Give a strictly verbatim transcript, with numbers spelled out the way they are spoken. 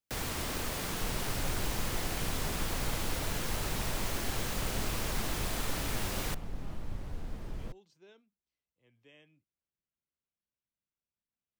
Builds them, and then